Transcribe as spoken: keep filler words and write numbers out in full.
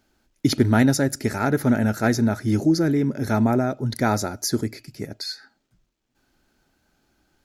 Ich bin meinerseits gerade von einer Reise nach Jerusalem, Ramallah und Gaza zurückgekehrt.